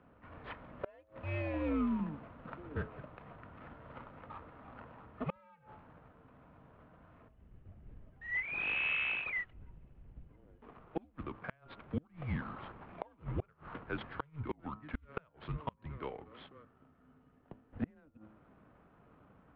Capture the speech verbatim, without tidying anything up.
Over the past forty years, Harlan Winter has trained over two thousand hunting dogs.